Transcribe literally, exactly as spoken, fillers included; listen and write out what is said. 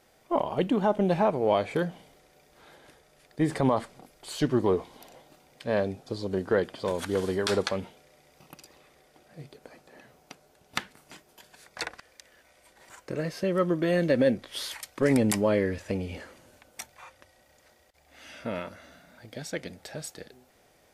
Oh, I do happen to have a washer. These come off super glue, and this will be great because I'll be able to get rid of one. Hey, get back there. Did I say rubber band? I meant spring and wire thingy. Huh. I guess I can test it.